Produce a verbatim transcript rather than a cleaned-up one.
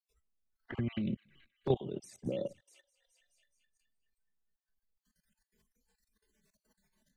うん、そうですね。